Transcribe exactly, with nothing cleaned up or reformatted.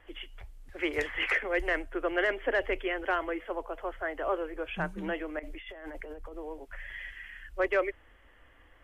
kicsit vérzik, vagy nem tudom, de nem szeretek ilyen drámai szavakat használni, de az az igazság, uh-huh. hogy nagyon megviselnek ezek a dolgok. Vagy ami